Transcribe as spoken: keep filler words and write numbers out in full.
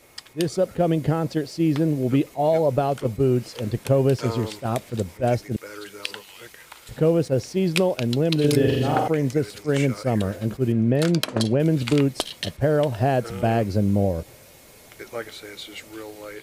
This upcoming concert season will be all about the boots, and Tecovas is your stop for the best. Tecovas has seasonal and limited edition offerings this spring and summer, including men's and women's boots, apparel, hats, bags, and more. It, like I say, it's just real light.